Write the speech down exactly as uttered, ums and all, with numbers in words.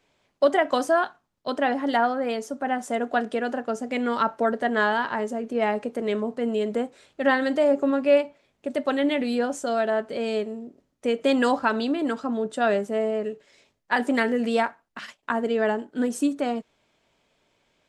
Otra cosa, otra vez al lado de eso, para hacer cualquier otra cosa que no aporta nada a esas actividades que tenemos pendientes, y realmente es como que, que te pone nervioso, ¿verdad? Eh, te, te enoja, a mí me enoja mucho a veces el- al final del día, ay, Adri, ¿verdad? No hiciste.